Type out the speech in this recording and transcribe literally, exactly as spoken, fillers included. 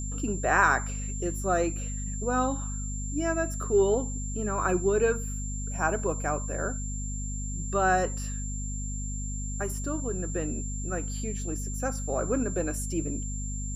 looking back, it's like, well, yeah, that's cool. You know, I would have had a book out there, but I still wouldn't have been like hugely successful. I wouldn't have been a Stephen